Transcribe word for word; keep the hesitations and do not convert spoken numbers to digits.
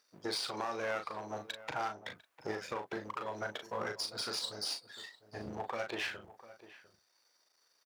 The Somalia government thanked the Ethiopian government for its assistance in Mogadishu.